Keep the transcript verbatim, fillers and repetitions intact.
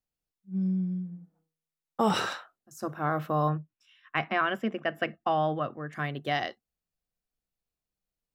Mm. Oh, that's so powerful. I I honestly think that's, like, all what we're trying to get.